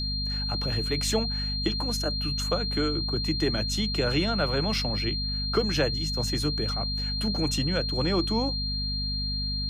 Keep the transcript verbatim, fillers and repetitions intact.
Après réflexion, il constate toutefois que, côté thématique, rien n'a vraiment changé. Comme jadis dans ses opéras, tout continue à tourner autour